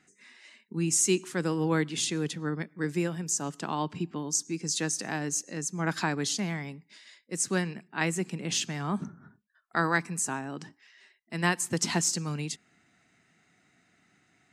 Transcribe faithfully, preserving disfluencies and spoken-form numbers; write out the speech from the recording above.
We seek for the Lord Yeshua to re- reveal himself to all peoples, because just as, as Mordechai was sharing, it's when Isaac and Ishmael are reconciled, and that's the testimony to